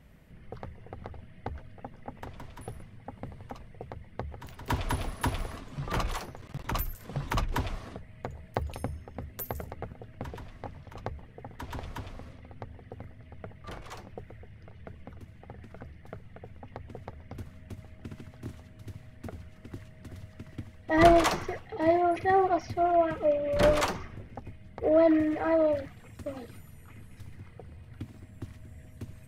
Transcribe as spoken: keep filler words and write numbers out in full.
I was, I was never sure what it was when I was